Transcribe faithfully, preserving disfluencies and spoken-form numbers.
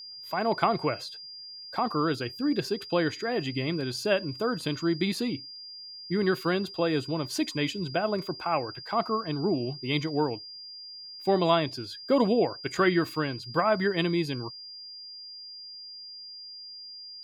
Final Conquest. Conqueror is a three to six player strategy game that is set in third century B C. You and your friends play as one of six nations battling for power to conquer and rule the ancient world. Form alliances, go to war, betray your friends, bribe your enemies, and